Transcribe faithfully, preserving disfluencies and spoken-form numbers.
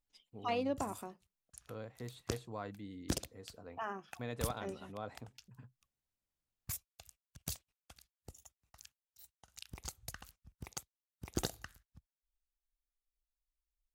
โอ้ไฮหรือเปล่าคะเออ H H Y B S อะไรไม่แน่ใจว่าอ่านอ่านว่าอะไร